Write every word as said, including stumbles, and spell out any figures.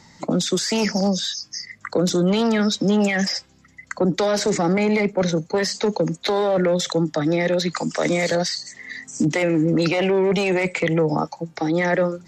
con sus hijos, con sus niños, niñas, con toda su familia y por supuesto con todos los compañeros y compañeras de Miguel Uribe que lo acompañaron